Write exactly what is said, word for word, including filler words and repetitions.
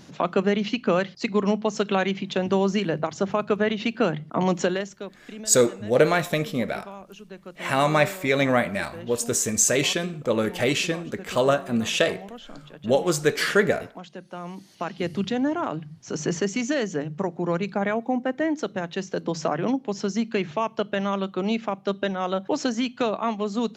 facă verificări. Sigur, nu pot să clarifice în două zile, dar să facă verificări. Am înțeles că So, what am I thinking about? How am I feeling right now? What's the sensation, the location, the color and the shape? What was the trigger? Așteptam parchetul general să se sesizeze, procurorii care au competență pe aceste dosare. Eu nu pot să zic că e faptă penală, că nu e faptă penală. Pot să zic că am văzut